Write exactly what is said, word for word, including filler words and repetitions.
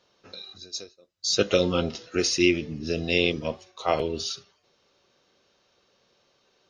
The settlement received the name of Cowes.